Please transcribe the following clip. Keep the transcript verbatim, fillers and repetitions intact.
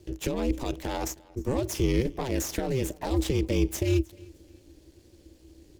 The Joy Podcast, brought to you by Australia's L G B T